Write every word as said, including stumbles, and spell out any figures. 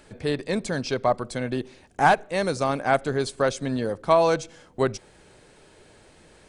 A paid internship opportunity at Amazon after his freshman year of college. Would